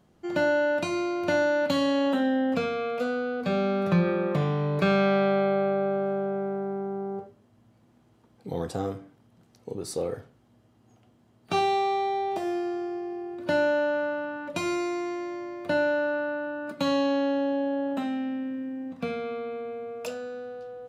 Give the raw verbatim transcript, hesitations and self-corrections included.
One more time, a little bit slower.